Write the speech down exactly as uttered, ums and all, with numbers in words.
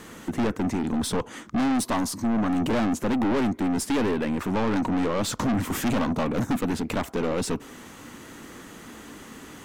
en tillgång, så någonstans når man en gräns där det går inte att investera i det längre, för vad den kommer göra så kommer du få fel antagligen för att det är så kraftig rörelse.